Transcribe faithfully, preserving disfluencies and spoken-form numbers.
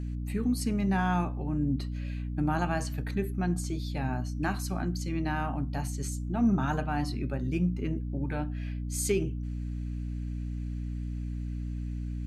Führungsseminar und normalerweise verknüpft man sich ja nach so einem Seminar und das ist normalerweise über LinkedIn oder Xing.